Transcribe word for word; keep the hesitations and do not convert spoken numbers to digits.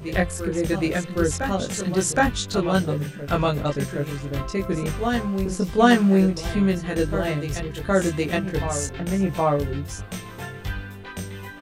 excavated the Emperor's palace and dispatched to London, among other treasures of antiquity, the sublime winged human-headed lions which guarded the entrance, and many bas-reliefs.